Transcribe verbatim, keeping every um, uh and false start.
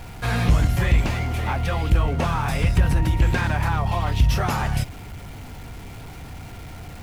One thing, I don't know why. It doesn't even matter how hard you try.